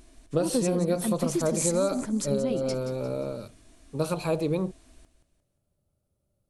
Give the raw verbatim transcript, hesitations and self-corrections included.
بس يعني جت فترة في حياتي كده آه دخل حياتي بنت